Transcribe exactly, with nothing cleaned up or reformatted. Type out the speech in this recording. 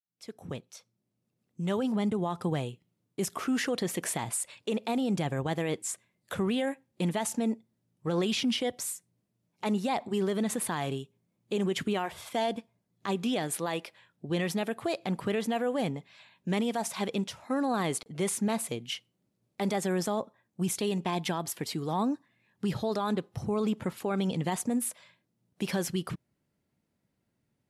to quit. Knowing when to walk away is crucial to success in any endeavor, whether it's career, investment, relationships. And yet we live in a society in which we are fed ideas like winners never quit and quitters never win. Many of us have internalized this message. And as a result, we stay in bad jobs for too long. We hold on to poorly performing investments because we